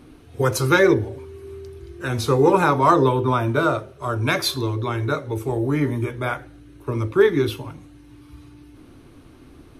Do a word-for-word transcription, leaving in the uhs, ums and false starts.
what's available. And so we'll have our load lined up, our next load lined up before we even get back from the previous one.